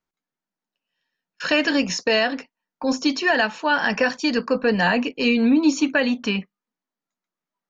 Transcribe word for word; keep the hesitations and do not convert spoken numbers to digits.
Fredriksberg constitue à la fois un quartier de Copenhague et une municipalité.